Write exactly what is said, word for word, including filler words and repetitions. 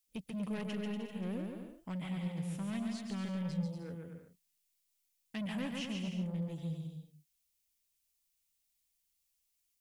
It congratulated her on having the finest diamonds in Europe, and hoped she would remember him.